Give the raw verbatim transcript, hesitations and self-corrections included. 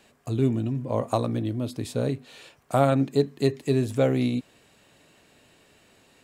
aluminum, or aluminium as they say, and it, it, it is very